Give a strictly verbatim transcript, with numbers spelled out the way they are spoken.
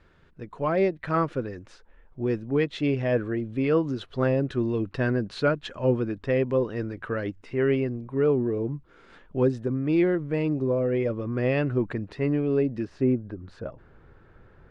The quiet confidence with which he had revealed his plan to Lieutenant Sutch over the table in the Criterion grill room was the mere vainglory of a man who continually deceived himself.